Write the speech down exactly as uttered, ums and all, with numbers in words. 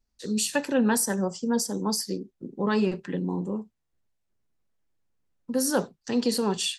مش فاكرة المثل، هو في مثل مصري قريب للموضوع. بالظبط. thank you so much.